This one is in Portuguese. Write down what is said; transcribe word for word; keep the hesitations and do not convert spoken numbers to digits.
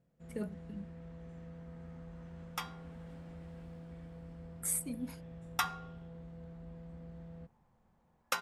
Eu- Sim.